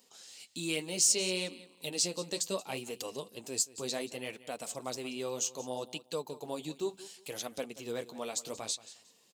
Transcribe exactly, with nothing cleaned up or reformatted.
Y en ese, en ese contexto hay de todo. Entonces puedes ahí tener plataformas de vídeos como TikTok o como YouTube que nos han permitido ver cómo las tropas